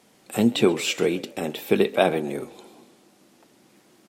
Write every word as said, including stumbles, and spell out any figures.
Antill Street and Phillip Avenue.